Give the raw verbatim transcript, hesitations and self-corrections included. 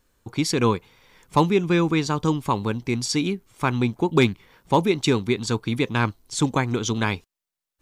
vũ khí sửa đổi. Phóng viên vê o vê Giao thông phỏng vấn tiến sĩ Phan Minh Quốc Bình, Phó Viện trưởng Viện Dầu khí Việt Nam xung quanh nội dung này.